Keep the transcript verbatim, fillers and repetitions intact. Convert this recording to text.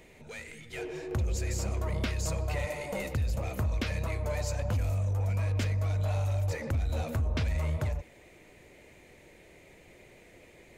Don't say sorry, it's okay. It is my fault anyways. I just wanna take my love, take my love away.